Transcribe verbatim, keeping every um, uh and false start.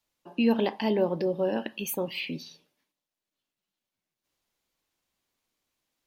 Hurle alors d'horreur et s'enfuit.